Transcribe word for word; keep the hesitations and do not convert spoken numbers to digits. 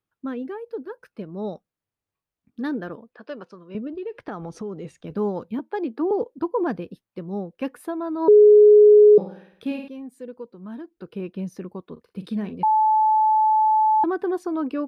ま、意外となくても、なんだろう、例えばそのウェブディレクターもそうですけど、やっぱりどうどこまで行ってもお客様の経験すること、まるっと経験することってできないんでたまたまその業